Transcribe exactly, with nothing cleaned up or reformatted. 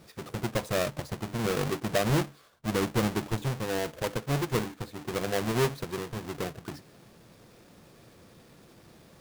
il se fait tromper par sa, par sa copine euh, l'été dernier. Il a eu plein de dépression pendant trois à quatre mois, parce qu'il était vraiment amoureux, ça faisait longtemps qu'il était en couple.